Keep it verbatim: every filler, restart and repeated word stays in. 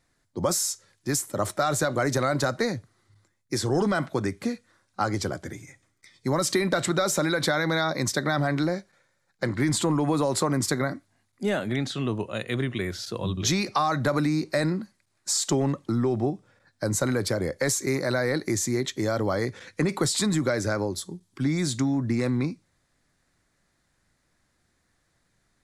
तो बस जिस रफ्तार से आप गाड़ी चलाना चाहते हैं इस रोड मैप को देख के आगे चलाते रहिए। You want to stay in touch with us? सलील आचार्य मेरा इंस्टाग्राम हैंडल है and Greenstone Lobo is also on Instagram. Yeah, Greenstone Lobo, uh, every place, all places. G R E E N Stone Lobo and Salil Acharya, S A L I L A C H A R Y. Any questions you guys have also, please do D M me.